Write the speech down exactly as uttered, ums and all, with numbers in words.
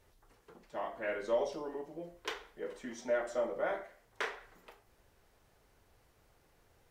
Top pad is also removable. We have two snaps on the back.